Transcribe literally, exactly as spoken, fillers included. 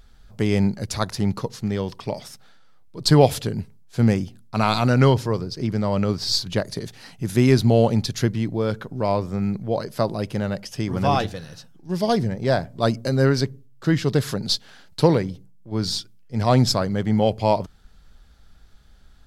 being a tag team cut from the old cloth. But too often, for me, and I, and I know for others, even though I know this is subjective, it veers more into tribute work rather than what it felt like in N X T. When Reviving it. Reviving it, yeah. Like, and there is a crucial difference. Tully was, in hindsight, maybe more part of